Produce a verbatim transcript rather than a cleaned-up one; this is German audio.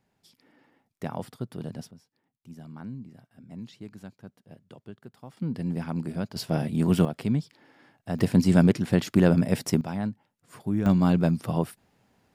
Der Auftritt oder das, was dieser Mann, dieser Mensch hier gesagt hat, äh, doppelt getroffen, denn wir haben gehört, das war Joshua Kimmich, äh, defensiver Mittelfeldspieler beim F C Bayern, früher mal beim VfB